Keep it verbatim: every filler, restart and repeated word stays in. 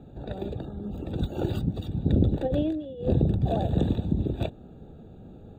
What do you need? What?